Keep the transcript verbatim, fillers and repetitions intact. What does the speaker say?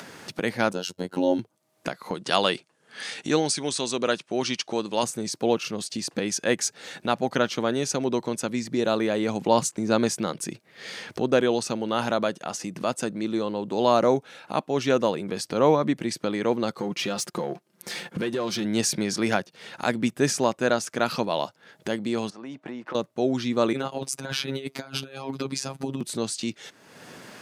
Keď prechádzaš peklom, tak choď ďalej. Elon si musel zobrať pôžičku od vlastnej spoločnosti SpaceX. Na pokračovanie sa mu dokonca vyzbierali aj jeho vlastní zamestnanci. Podarilo sa mu nahrabať asi dvadsať miliónov dolárov a požiadal investorov, aby prispeli rovnakou čiastkou. Vedel, že nesmie zlyhať. Ak by Tesla teraz krachovala, tak by jeho zlý príklad používali na odstrašenie každého, kto by sa v budúcnosti